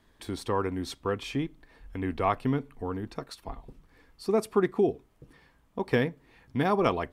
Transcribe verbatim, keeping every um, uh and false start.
to start a new spreadsheet, a new document, or a new text file. So that's pretty cool. Okay, now what I'd like